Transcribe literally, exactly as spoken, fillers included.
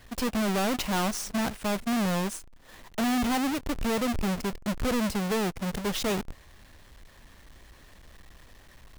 had taken a large house not far from the mills, and on having it prepared and painted and put into very comfortable shape.